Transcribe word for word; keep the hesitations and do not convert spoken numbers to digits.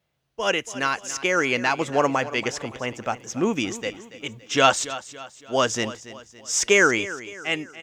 but it's not scary, and that was one of my biggest complaints about this movie, is that it just wasn't scary. And